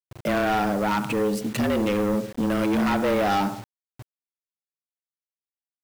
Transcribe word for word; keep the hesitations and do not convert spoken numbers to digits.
era Raptors, kind of new. You know, you have a uh,